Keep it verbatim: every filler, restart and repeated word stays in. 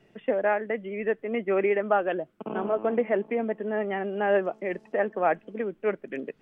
പക്ഷെ ഒരാളുടെ ജീവിതത്തിന് ജോലിയുടെ ഭാഗമല്ല, നമ്മളെ കൊണ്ട് ഹെൽപ്പ് ചെയ്യാൻ പറ്റുന്നത് ഞാൻ എടുത്തിട്ട് അയാൾക്ക് വാട്സാപ്പിൽ വിട്ടുകൊടുത്തിട്ടുണ്ട്.